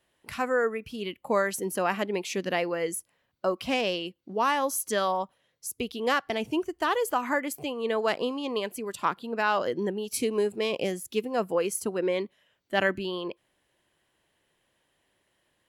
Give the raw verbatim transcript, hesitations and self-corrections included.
cover a repeated course. And so I had to make sure that I was okay while still speaking up. And I think that that is the hardest thing. You know, what Amy and Nancy were talking about in the Me Too movement is giving a voice to women that are being